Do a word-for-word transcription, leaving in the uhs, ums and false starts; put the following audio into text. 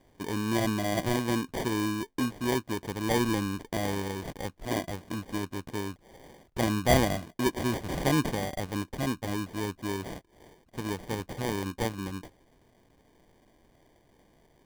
and then uh, I went to Ethiopia, to the lowland areas of part of Ethiopia called Gambela, which is the centre of an attempt by Ethiopia's to the authoritarian government